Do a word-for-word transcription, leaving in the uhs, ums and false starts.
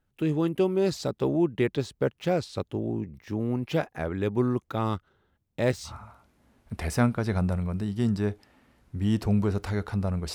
تُہۍ ؤنۍ تو مےٚ سَتووُہ ڈیٹَس پٮ۪ٹھ چھا سَتووُہ جوٗن چھا ایویلیبٕل کانٛہہ ایس 대서양까지 간다는 건데 이게 이제 미 동부에서 타격한다는 것이